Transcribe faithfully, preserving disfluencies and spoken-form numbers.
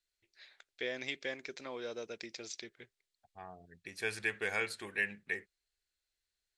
Pen ही pen कितना हो जाता था टीचर्स डे पे। हाँ, टीचर्स डे पे हर स्टूडेंट एक